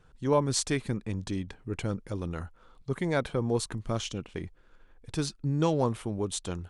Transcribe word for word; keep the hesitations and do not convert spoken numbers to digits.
"You are mistaken indeed," returned Eleanor, looking at her most compassionately. "It is no one from Woodston.